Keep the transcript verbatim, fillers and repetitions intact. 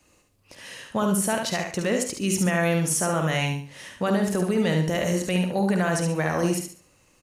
One such activist is Mariam Salameh, one of the women that has been organising rallies